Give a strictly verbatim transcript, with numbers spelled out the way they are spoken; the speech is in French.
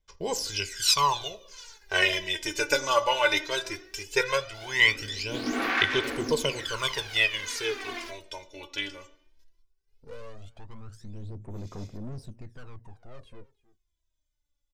Ouf, je suis sans mots. Hey, mais t'étais tellement bon à l'école, t'es, t'es tellement doué et intelligent. Écoute, tu peux pas faire autrement que de bien réussir, toi, de ton côté, là. Euh, je te remercie déjà pour les compliments. C'était pareil pour toi, tu vois.